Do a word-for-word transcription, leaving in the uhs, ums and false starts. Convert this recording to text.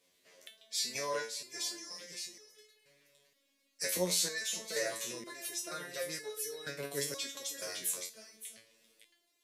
Signore e signori e signori, è forse superfluo manifestare la mia emozione per questa circostanza.